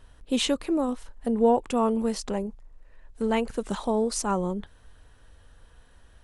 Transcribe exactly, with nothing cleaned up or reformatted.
He shook him off and walked on whistling, the length of the whole salon.